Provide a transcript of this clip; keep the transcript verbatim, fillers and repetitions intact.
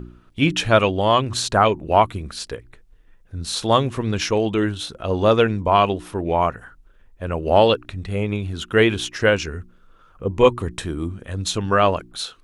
Each had a long, stout walking stick, and slung from the shoulders a leathern bottle for water, and a wallet containing his greatest treasure, a book or two, and some relics.